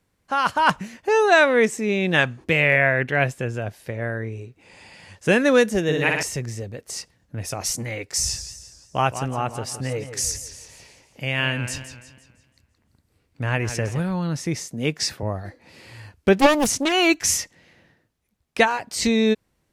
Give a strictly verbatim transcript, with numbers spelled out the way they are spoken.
Ha ha! Who ever seen a bear dressed as a fairy? So then they went to the, the next, next exhibit, and they saw snakes. Lots, lots and lots, lots of snakes. snakes. And, and Maddie, Maddie said, what do I want to see snakes for? But then the snakes got to